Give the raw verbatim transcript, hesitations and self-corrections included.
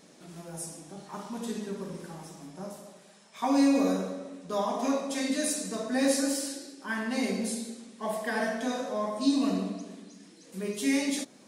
आत्मचरित्र पर लिखा असं. However, the author changes the places and names of character or even may change